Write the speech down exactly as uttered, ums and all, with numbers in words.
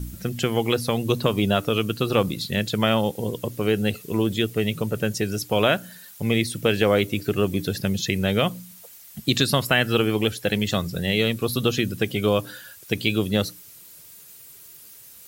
tym, czy w ogóle są gotowi na to, żeby to zrobić, nie? Czy mają odpowiednich ludzi, odpowiednie kompetencje w zespole, bo mieli super dział I T, który robił coś tam jeszcze innego i czy są w stanie to zrobić w ogóle w cztery miesiące, nie? I oni po prostu doszli do takiego, do takiego wniosku,